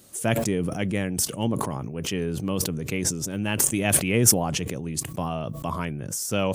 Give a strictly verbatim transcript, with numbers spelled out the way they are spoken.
effective against Omicron, which is most of the cases. And that's the F D A's logic, at least, uh, behind this. So